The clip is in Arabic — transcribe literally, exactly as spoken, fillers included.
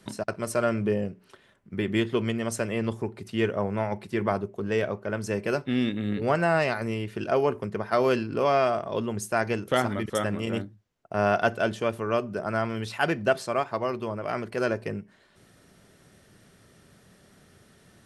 ساعات مثلا ب... ب... بيطلب مني مثلا ايه نخرج كتير او نقعد كتير بعد الكلية او كلام زي كده. امم. وانا يعني في الاول كنت بحاول اللي هو اقول له مستعجل صاحبي فاهمك فاهمك مستنيني. يعني. آه، اتقل شوية في الرد، انا مش حابب ده بصراحة برضو وانا بعمل كده، لكن